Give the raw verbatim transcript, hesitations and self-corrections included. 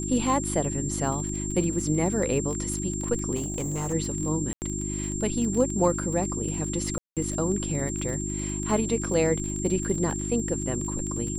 He had said of himself that he was never able to speak quickly in matters of moment, but he would more correctly have described his own character had he declared that he could not think of them quickly.